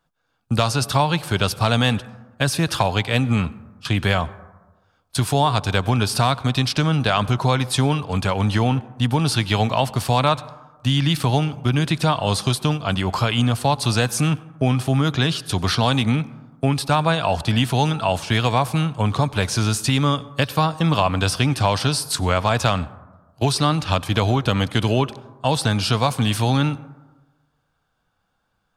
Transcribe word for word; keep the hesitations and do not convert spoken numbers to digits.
»Das ist traurig für das Parlament. Es wird traurig enden«, schrieb er. Zuvor hatte der Bundestag mit den Stimmen der Ampelkoalition und der Union die Bundesregierung aufgefordert, die Lieferung benötigter Ausrüstung an die Ukraine fortzusetzen und womöglich zu beschleunigen und dabei auch die Lieferungen auf schwere Waffen und komplexe Systeme etwa im Rahmen des Ringtausches zu erweitern. Russland hat wiederholt damit gedroht, ausländische Waffenlieferungen